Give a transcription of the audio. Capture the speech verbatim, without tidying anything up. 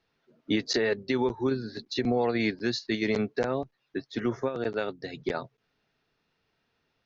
Yettɛeddi wakud tettimɣur yid-s tayri-nteɣ d tlufa i aɣ-d-thegga.